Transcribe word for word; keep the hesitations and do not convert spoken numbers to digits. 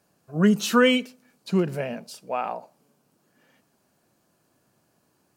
Retreat to advance. Wow.